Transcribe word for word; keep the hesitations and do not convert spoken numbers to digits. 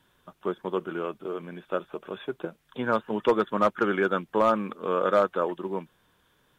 koje smo dobili od Ministarstva prosvjete i na osnovu toga smo napravili jedan plan rada u drugom